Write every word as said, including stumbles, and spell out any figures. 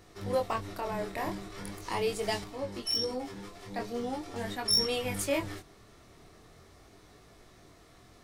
পুরো পাক্কা বারোটা। আর এই যে দেখো পিকলুটা গুনু, ওরা সব ঘুমিয়ে গেছে।